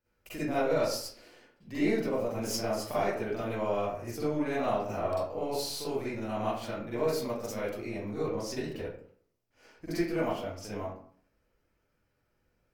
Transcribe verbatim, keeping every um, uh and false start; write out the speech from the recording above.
riktigt nervös. Det är ju inte bara för att han är svensk fighter, utan det var historien och allt det här. Och så vinner han matchen. Det var ju som att Sverige tog E M-guld, man skriker. Hur tyckte du matchen, Simon?